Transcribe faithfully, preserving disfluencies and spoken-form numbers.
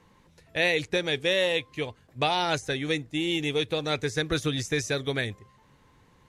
Eh, il tema è vecchio, basta, Juventini, voi tornate sempre sugli stessi argomenti.